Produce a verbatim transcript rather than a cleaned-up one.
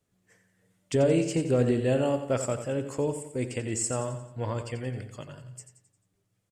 جایی که گالیله را به خاطر کفر به کلیسا محاکمه میکنند